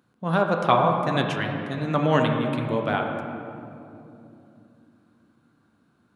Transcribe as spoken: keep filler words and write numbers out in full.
We'll have a talk and a drink, and in the morning you can go back.